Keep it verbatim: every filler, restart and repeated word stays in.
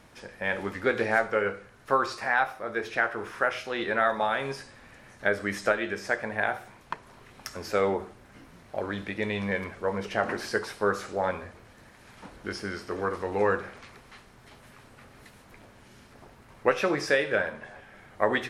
And it would be good to have the first half of this chapter freshly in our minds as we study the second half. And so I'll read beginning in Romans chapter six, verse one. This is the word of the Lord. What shall we say then? Are we to